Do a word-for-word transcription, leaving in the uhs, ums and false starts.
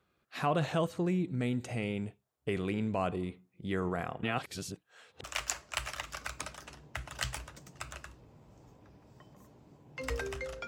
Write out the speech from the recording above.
How to healthily maintain a lean body year round. Yeah.